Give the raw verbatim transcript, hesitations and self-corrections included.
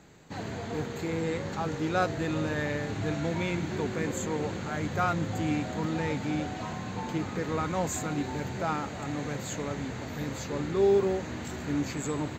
perché al di là del, del momento penso ai tanti colleghi che per la nostra libertà hanno perso la vita, penso a loro che non ci sono più.